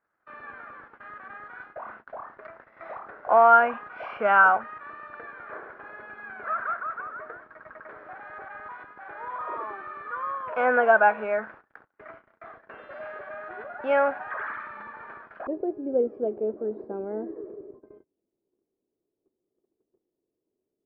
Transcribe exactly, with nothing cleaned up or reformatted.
I shall. And I got back here. You know, this looks to be like, like good for summer.